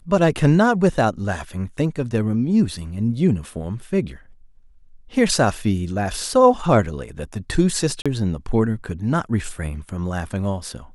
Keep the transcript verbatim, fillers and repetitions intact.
But I cannot without laughing think of their amusing and uniform figure. Here Safie laughed so heartily that the two sisters and the porter could not refrain from laughing also.